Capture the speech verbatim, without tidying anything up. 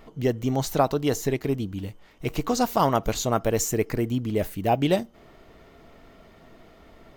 vi ha dimostrato di essere credibile. E che cosa fa una persona per essere credibile e affidabile?